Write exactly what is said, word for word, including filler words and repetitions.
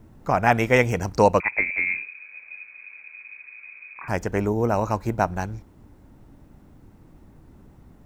ก่อนหน้านี้ก็ยังเห็นทำตัวปกติใครจะไปรู้ล่ะว่าเขาคิดแบบนั้น